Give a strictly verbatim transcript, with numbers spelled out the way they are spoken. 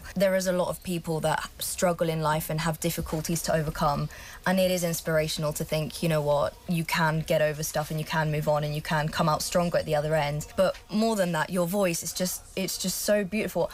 There is a lot of people that struggle in life and have difficulties to overcome, and it is inspirational to think, you know what, you can get over stuff and you can move on and you can come out stronger at the other end. But more than that, your voice is just, it's just so beautiful.